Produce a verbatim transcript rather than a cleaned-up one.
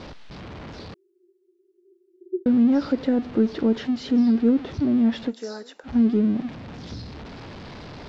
Меня хотят быть, очень сильно бьют. Меня что делать? Помоги мне.